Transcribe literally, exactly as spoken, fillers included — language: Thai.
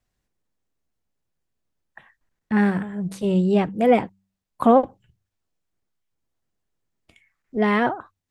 อ่าโอเคเยี่ยมนี่แหละครบแล้ว